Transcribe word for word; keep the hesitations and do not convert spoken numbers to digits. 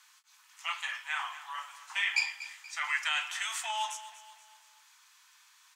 Okay, now we're up at the table. So we've done two folds